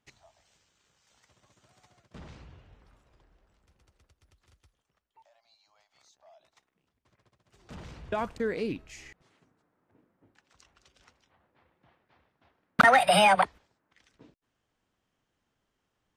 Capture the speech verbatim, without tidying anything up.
Doctor H. I went to hell.